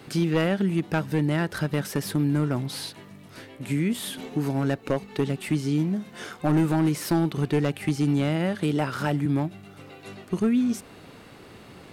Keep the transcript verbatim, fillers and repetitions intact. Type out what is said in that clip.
Divers lui parvenaient à travers sa somnolence. Gus, ouvrant la porte de la cuisine, enlevant les cendres de la cuisinière et la rallumant. Bruit